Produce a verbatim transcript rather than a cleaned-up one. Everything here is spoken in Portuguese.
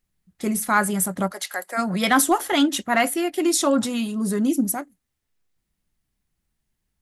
que eles fazem essa troca de cartão, e é na sua frente, parece aquele show de ilusionismo, sabe?